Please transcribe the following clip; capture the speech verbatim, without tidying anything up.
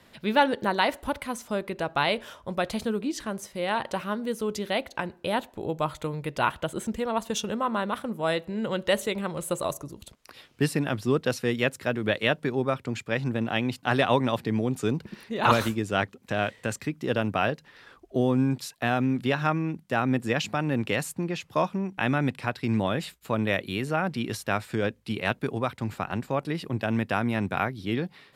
Wir waren mit einer Live-Podcast-Folge dabei und bei Technologietransfer, da haben wir so direkt an Erdbeobachtungen gedacht. Das ist ein Thema, was wir schon immer mal machen wollten und deswegen haben wir uns das ausgesucht. Bisschen absurd, dass wir jetzt gerade über Erdbeobachtung sprechen, wenn eigentlich alle Augen auf dem Mond sind. Ja. Aber wie gesagt, da, das kriegt ihr dann bald. Und ähm, wir haben da mit sehr spannenden Gästen gesprochen. Einmal mit Katrin Molch von der E S A, die ist da für die Erdbeobachtung verantwortlich. Und dann mit Damian Bargiel,